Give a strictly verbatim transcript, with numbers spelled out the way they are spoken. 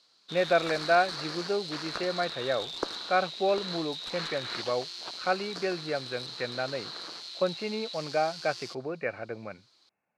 नेदारलेन्डआ जिगुजौ गुजिसे मायथाइयाव कार्फबल मुलुग चेम्पियनशिपआव खालि बेलजियामजों जेननानै खनसेनि अनगा गासैखौबो देरहादोंमोन।